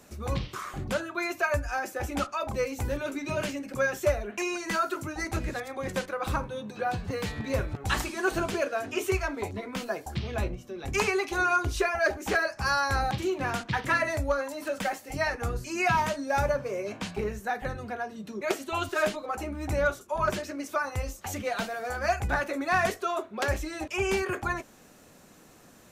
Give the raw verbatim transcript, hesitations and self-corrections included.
donde voy a estar hasta haciendo updates de los videos recientes que voy a hacer y de otros proyectos que también voy a estar trabajando durante el invierno. Así que no se lo pierdan y síganme. Déjenme un like, un like, necesito un like. Y le quiero dar un shout out especial a Tina, a Karen Guadanizos Castellanos y a Laura B, que está creando un canal de YouTube. Gracias a todos ustedes por compartir mis videos o hacerse mis fans. Así que a ver, a ver, a ver. Para terminar esto, voy a decir y recuerden